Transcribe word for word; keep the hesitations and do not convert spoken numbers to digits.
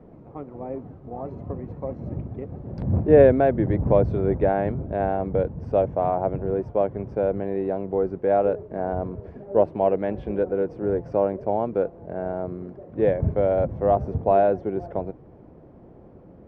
home and away wise, it's probably as close as it can get. Yeah, maybe a bit closer to the game, um, but so far I haven't really spoken to many of the young boys about it. Um, Ross might have mentioned it, that it's a really exciting time, but um, yeah, for, for us as players, we're just concentrating